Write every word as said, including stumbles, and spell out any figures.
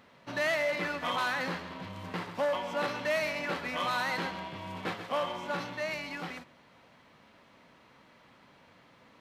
Someday you'll be mine. Hope someday you'll be mine. Hope someday.